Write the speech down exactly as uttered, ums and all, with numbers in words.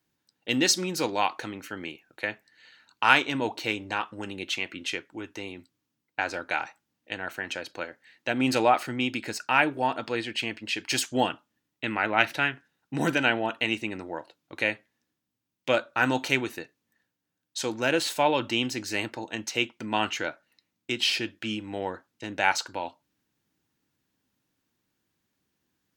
And this means a lot coming from me, okay? I am okay not winning a championship with Dame as our guy and our franchise player. That means a lot for me because I want a Blazer championship, just one, in my lifetime, more than I want anything in the world, okay? But I'm okay with it. So let us follow Dame's example and take the mantra, it should be more than basketball.